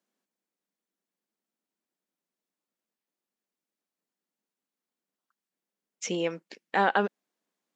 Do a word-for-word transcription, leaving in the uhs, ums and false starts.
Sí, em, a a